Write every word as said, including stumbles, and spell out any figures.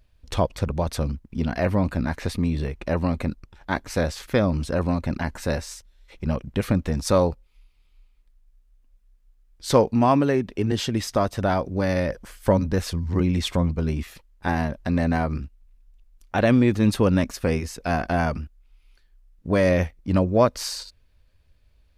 top to the bottom. You know, everyone can access music, everyone can access films, everyone can access, you know, different things. So, so Marmalade initially started out where from this really strong belief, and and then um, I then moved into a next phase, uh, um, where you know what's